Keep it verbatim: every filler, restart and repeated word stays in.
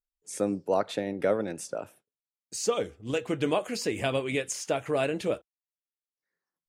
some blockchain governance stuff. So, liquid democracy, how about we get stuck right into it?